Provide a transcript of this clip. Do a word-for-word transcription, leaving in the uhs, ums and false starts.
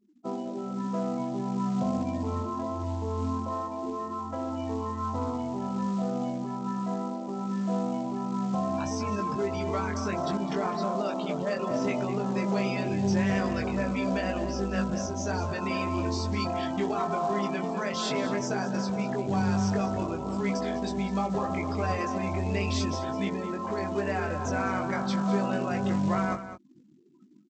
Rocks like dewdrops on lucky petals. Take a look, they weighing it down like heavy metals. And ever since I've been able to speak, yo, I've been breathing fresh air inside the speaker while I scuffle and freaks. This be my working class League of Nations, leaving the crib without a dime. Got you feeling like your rhyme